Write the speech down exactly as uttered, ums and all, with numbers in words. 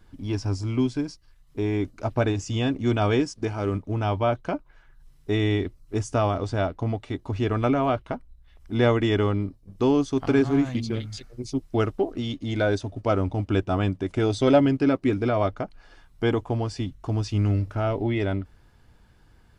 y esas luces eh, aparecían y una vez dejaron una vaca, eh, estaba, o sea, como que cogieron a la vaca, le abrieron dos o tres Ay, orificios en su cuerpo y, y la desocuparon completamente. Quedó solamente la piel de la vaca, pero como si, como si nunca hubieran